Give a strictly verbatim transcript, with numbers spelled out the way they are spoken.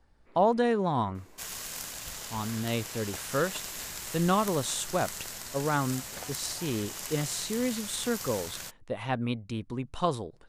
All day long, on May thirty-first, the Nautilus swept around the sea in a series of circles that had me deeply puzzled.